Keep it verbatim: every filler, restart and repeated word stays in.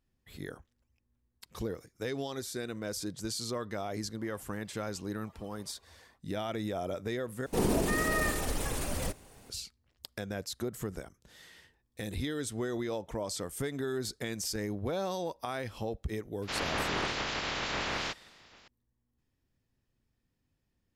here. Clearly, they want to send a message. This is our guy. He's going to be our franchise leader in points, yada, yada. They are very... And that's good for them. And here is where we all cross our fingers and say, well, I hope it works out for you.